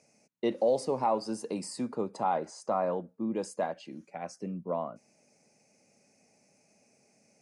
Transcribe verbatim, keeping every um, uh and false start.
It also houses a Sukhothai-style Buddha statue cast in bronze.